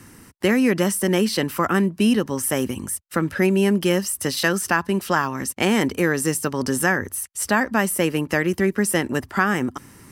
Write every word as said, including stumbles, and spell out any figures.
They're your destination for unbeatable savings, from premium gifts to show-stopping flowers and irresistible desserts. Start by saving thirty-three percent with Prime